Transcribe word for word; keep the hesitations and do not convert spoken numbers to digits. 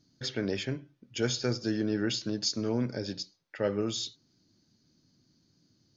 explanation, just as the universe needs known as it travels